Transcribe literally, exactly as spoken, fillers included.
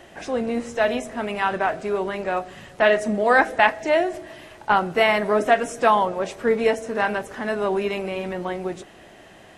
Actually, new studies coming out about Duolingo that it's more effective um, than Rosetta Stone, which previous to them, that's kind of the leading name in language.